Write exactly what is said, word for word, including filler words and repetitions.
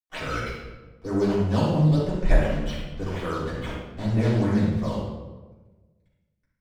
church. There was no one but the peasants that served him, and their women folk.